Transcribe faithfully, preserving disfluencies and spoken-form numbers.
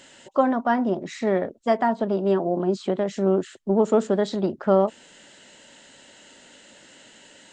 个人的观点是在大学里面，我们学的是，如果说学的是理科，